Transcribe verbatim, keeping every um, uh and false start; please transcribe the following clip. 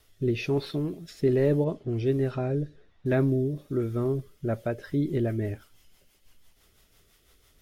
Les chansons célèbrent en général l'amour, le vin, la patrie et la mer.